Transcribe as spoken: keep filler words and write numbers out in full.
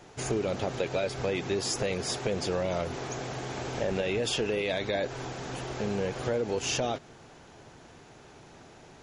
food on top of that glass plate, this thing spins around. And uh, yesterday I got an incredible shock.